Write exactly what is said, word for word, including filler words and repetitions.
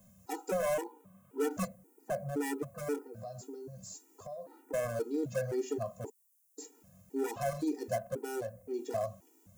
After all, with technological advancements called for a new generation of professionals who are highly adaptable and agile.